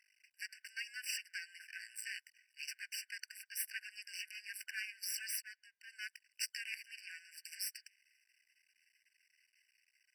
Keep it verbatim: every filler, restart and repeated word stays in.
W kolejności danych O N Z liczba przypadków ostrego niedożywienia w kraju wzrosła do ponad czterech milionów dwustu